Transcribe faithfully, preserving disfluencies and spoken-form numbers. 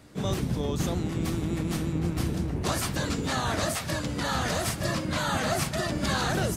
కోసం